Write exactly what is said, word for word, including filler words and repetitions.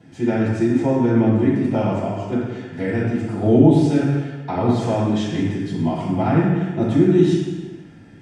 Vielleicht sinnvoll, wenn man wirklich darauf achtet, relativ große, ausfallende Schritte zu machen, weil natürlich